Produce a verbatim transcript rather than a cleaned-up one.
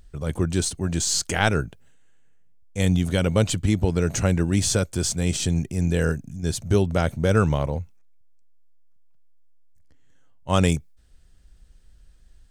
Like we're just we're just scattered. And you've got a bunch of people that are trying to reset this nation in their this Build Back Better model on a